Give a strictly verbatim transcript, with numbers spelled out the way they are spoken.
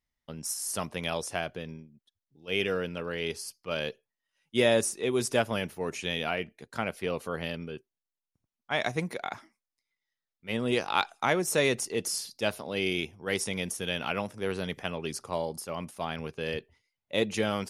and something else happened later in the race. But yes, it was definitely unfortunate. I kind of feel for him, but I, I think uh, mainly I, I would say it's it's definitely racing incident. I don't think there was any penalties called, so I'm fine with it. Ed Jones